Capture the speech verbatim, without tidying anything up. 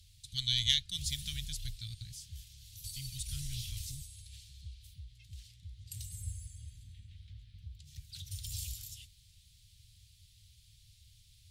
Cuando llegué con ciento veinte espectadores. Los tiempos cambian, papu.